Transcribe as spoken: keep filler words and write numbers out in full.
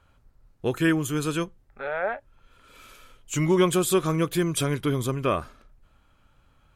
오케이 운수회사죠? 네. 중구경찰서 강력팀 장일도 형사입니다.